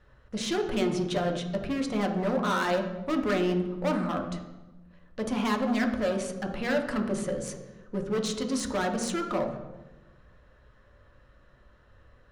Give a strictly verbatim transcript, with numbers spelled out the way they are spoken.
The chimpanzee judge appears to have no eye or brain or heart, but to have in their place a pair of compasses with which to describe a circle.